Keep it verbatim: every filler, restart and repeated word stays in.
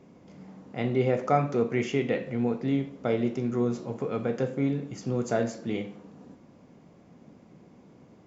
and they have come to appreciate that remotely piloting drones over a battlefield is no child's play